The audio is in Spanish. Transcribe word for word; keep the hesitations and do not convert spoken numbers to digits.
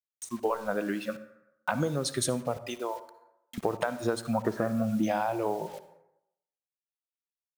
fútbol en la televisión, a menos que sea un partido importante, ¿sabes? Como que sea el mundial o